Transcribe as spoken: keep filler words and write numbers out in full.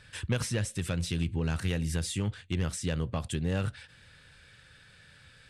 Merci à Stéphane Thierry pour la réalisation et merci à nos partenaires.